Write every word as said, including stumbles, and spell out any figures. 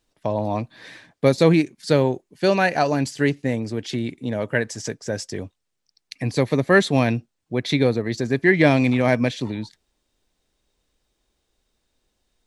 follow along. But so he, so Phil Knight outlines three things which he, you know, accredits his success to. And so for the first one, which he goes over, he says, if you're young and you don't have much to lose,